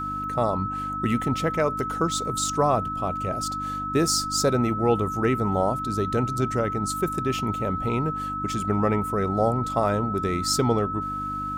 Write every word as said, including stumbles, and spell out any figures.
com, where you can check out the Curse of Strahd podcast. This, set in the world of Ravenloft, is a Dungeons and Dragons fifth edition campaign, which has been running for a long time with a similar group.